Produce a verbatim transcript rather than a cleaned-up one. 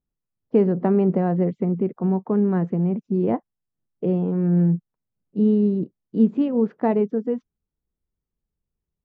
que eso también te va a hacer sentir como con más energía. em, y, y sí, buscar esos